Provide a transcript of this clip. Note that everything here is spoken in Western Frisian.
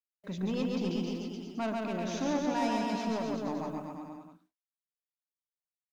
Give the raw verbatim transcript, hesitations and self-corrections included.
Meer tiid, maar it kin in soad lijen te slotte komme.